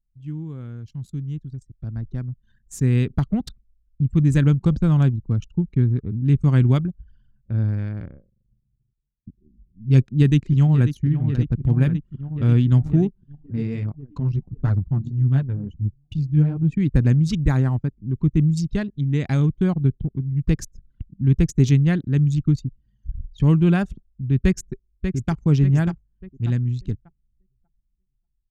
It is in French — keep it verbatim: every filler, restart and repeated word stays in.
Duo, heu, chansonnier, tout ça, c'est pas ma came. C'est par contre, il faut des albums comme ça dans la vie, quoi. Je trouve que l'effort est louable. Heu il y a il y a des clients là-dessus, il y a pas de problème. Heu, il en faut, mais quand j'écoute par exemple Randy Newman, heu, je me pisse de rire dessus et tu as de la musique derrière, en fait. Le côté musical, il est à hauteur de ton du texte. Le texte est génial, la musique aussi. Sur Oldelaf, le texte texte parfois génial, mais la musique elle